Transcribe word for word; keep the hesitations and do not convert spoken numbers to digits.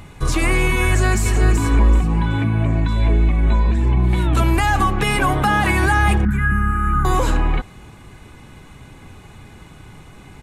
Jesus, there'll never be nobody like you.